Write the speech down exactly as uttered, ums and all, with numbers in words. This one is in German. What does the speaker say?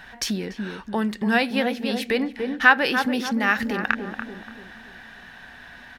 Thiel. Und neugierig wie ich bin, habe ich mich nach dem